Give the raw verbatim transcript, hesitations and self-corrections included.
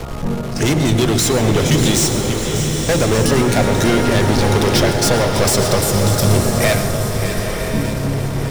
Régi görög szó amúgy a hübrisz, majd amelyet leginkább a görög elbizakodottság szavakkal szoktak fordítani.